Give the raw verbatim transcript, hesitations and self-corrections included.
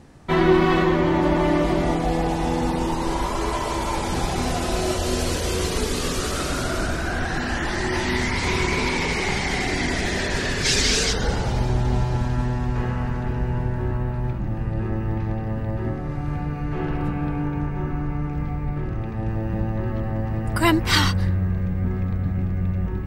Grandpa.